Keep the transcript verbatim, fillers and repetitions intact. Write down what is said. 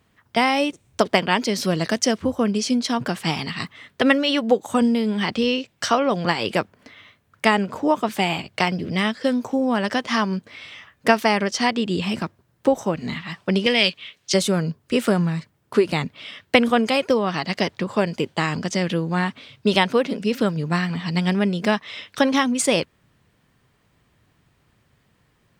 ได้ตกแต่งร้านสวยๆแล้วก็เจอผู้คนที่ชื่นชอบกาแฟนะคะแต่มันมีอยู่บุคคลนึงค่ะที่เขาหลงใหลกับการคั่วกาแฟการอยู่หน้าเครื่องคั่วแล้วก็ทำกาแฟรสชาติดีๆให้กับผู้คนนะคะวันนี้ก็เลยจะชวนพี่เฟิร์มมาคุยกันเป็นคนใกล้ตัวค่ะถ้าเกิดทุกคนติดตามก็จะรู้ว่ามีการพูดถึงพี่เฟิร์มอยู่บ้างนะคะดังนั้นวันนี้ก็ค่อนข้างพิเศษ